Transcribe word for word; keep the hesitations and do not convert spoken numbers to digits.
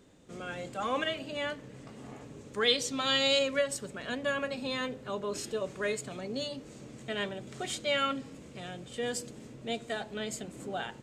My dominant hand, brace my wrist with my undominant hand, elbows still braced on my knee, and I'm going to push down and just make that nice and flat.